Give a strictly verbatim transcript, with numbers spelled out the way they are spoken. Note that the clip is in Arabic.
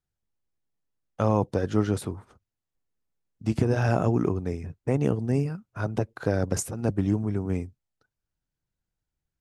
اه، بتاع جورج وسوف. دي كده اول اغنيه. تاني اغنيه عندك آه، بستنى باليوم واليومين.